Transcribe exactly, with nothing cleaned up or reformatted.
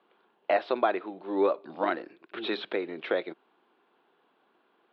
as somebody who grew up running, participating in track and